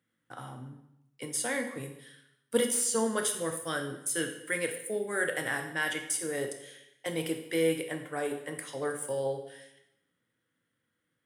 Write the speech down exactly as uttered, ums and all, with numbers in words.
um, in Siren Queen, but it's so much more fun to bring it forward and add magic to it and make it big and bright and colorful